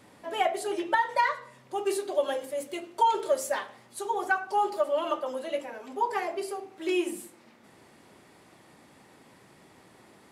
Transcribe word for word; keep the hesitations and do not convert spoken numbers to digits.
Après abiso libanda pour biso to manifester contre ça. Ce que vous êtes contre vraiment makambo les canam. Mboka abiso please.